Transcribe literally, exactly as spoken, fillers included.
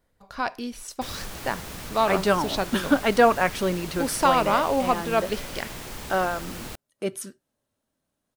Hva i svarte var det som skjedde nå? I don't actually need to explain it. Og Sara, og hadde det blikket. Um, it's